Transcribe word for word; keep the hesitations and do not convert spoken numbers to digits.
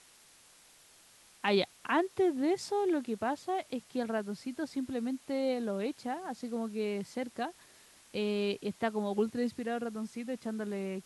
Ah, ya. Antes de eso, lo que pasa es que el ratoncito simplemente lo echa, así como que cerca. Eh, está como ultra inspirado el ratoncito echándole